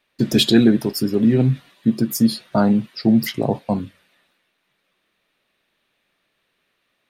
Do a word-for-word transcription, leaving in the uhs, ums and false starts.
Um diese Stelle wieder zu isolieren, bietet sich ein Schrumpfschlauch an.